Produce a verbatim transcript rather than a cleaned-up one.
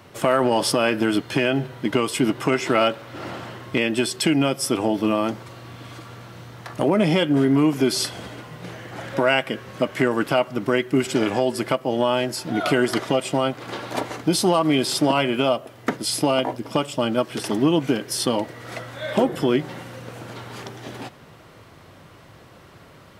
Firewall side, there's a pin that goes through the push rod and just two nuts that hold it on. I went ahead and removed this bracket up here over top of the brake booster that holds a couple of lines and it carries the clutch line. This allowed me to slide it up, to slide the clutch line up just a little bit, so hopefully